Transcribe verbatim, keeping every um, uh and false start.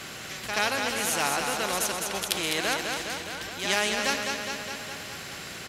caramelizada da nossa pipoqueira e ainda